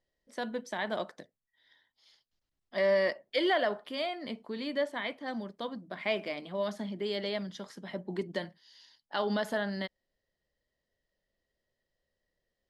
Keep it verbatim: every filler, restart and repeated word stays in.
تسبب سعادة اكتر. آه، الا لو كان الكوليه ده ساعتها مرتبط بحاجة، يعني هو مثلا هدية ليا من شخص بحبه جدا، او مثلا